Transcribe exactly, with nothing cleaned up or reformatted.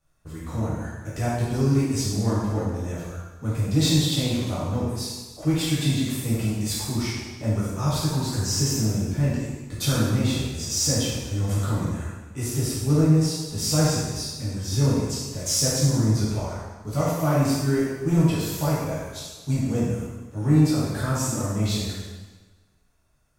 every corner. Adaptability is more important than ever. When conditions change without notice, quick strategic thinking is crucial, and with obstacles consistently impending, determination is essential in overcoming them. It's this willingness, decisiveness, and resilience that sets Marines apart. With our fighting spirit, we don't just fight battles, we win them. Marines are the constant our nation